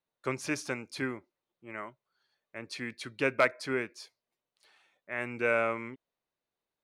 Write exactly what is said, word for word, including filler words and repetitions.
consistent too, you know, and to to get back to it. And um,